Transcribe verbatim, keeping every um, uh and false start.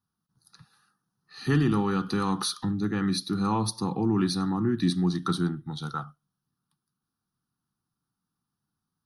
Heliloojate jaoks on tegemist ühe aasta olulisema nüüdismuusikasündmusega.